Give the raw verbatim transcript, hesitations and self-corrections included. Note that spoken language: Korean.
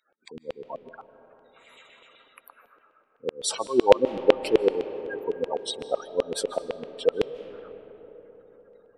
번역합니다. 사도 요한은 이렇게 번역하고 있습니다. 요한일서 사 장 일 절